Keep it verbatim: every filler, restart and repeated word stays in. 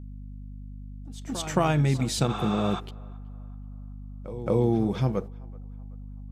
Let's try, Let's try maybe something like, oh, how about